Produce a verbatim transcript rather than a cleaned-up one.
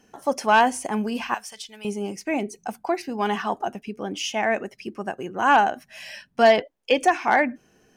helpful to us and we have such an amazing experience, of course we want to help other people and share it with people that we love. But it's a hard